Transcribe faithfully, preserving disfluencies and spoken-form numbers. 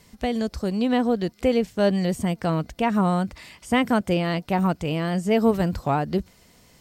Appelle notre numéro de téléphone le cinquante quarante cinquante et un quarante et un zéro vingt-trois.